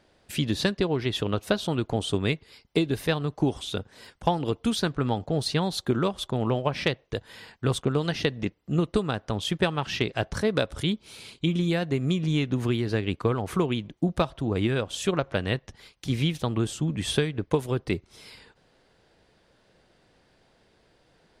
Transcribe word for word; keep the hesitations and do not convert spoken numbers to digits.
Il suffit de s'interroger sur notre façon de consommer et de faire nos courses. Prendre tout simplement conscience que lorsqu'on l'on rachète, lorsque l'on achète des, nos tomates en supermarché à très bas prix, il y a des milliers d'ouvriers agricoles en Floride ou partout ailleurs sur la planète qui vivent en dessous du seuil de pauvreté.